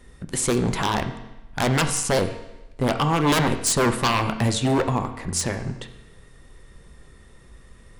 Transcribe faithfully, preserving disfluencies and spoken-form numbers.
At the same time, I must say, there are limits so far as you are concerned.